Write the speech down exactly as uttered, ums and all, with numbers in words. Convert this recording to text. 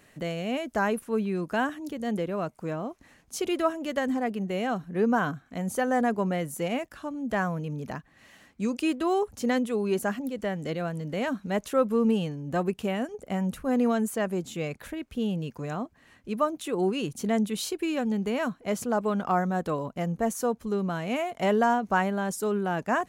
네, Die for You가 한 계단 내려왔고요. 칠 위도 한 계단 하락인데요. 르마 and 셀레나 고메즈의 Calm Down입니다. 육 위도 지난주 오 위에서 한 계단 내려왔는데요. Metro Boomin, The Weeknd and 이십일 Savage의 Creep In이고요. 이번 주 오 위, 지난주 십 위였는데요. Eslabon Armado and Peso Pluma의 Ella Baila Sol라가